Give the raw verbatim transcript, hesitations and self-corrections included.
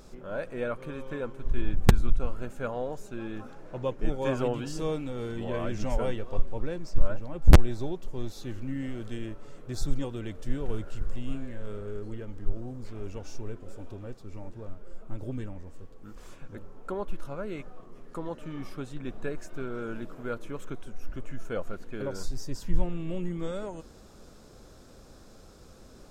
Ouais, et alors, quels étaient un peu tes, tes auteurs références et, oh bah pour et tes envies? Dixon, euh, il y a les genres, il n'y a pas de problème. C'est ouais. genre. Pour les autres, c'est venu des, des souvenirs de lecture, euh, Kipling, euh, William Burroughs, euh, Georges Chollet pour Fantomètre, ce genre, un, un gros mélange en fait. Mmh. Ouais. Comment tu travailles et comment tu choisis les textes, euh, les couvertures, ce que, tu, ce que tu fais en fait? Que... Alors c'est, c'est suivant mon humeur.